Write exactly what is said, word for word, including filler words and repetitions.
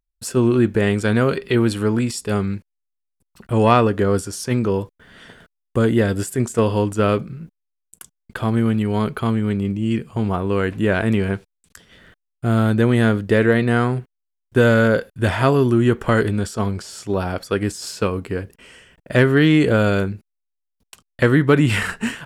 absolutely bangs. I know it was released um a while ago as a single, but yeah, this thing still holds up. Call Me When You Want, Call Me When You Need. Oh my lord. Yeah, anyway. Uh, then we have Dead Right Now. The the hallelujah part in the song slaps. Like, it's so good. Every uh everybody